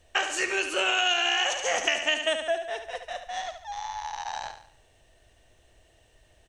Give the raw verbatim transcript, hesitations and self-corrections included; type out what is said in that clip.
足むず